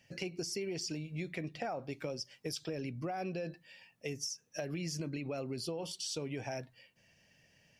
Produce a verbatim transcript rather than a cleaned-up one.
take this seriously, you can tell because it's clearly branded, it's uh, reasonably well-resourced. So you had